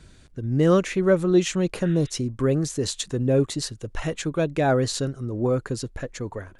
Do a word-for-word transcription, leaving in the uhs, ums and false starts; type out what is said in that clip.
The Military Revolutionary Committee brings this to the notice of the Petrograd garrison and the workers of Petrograd.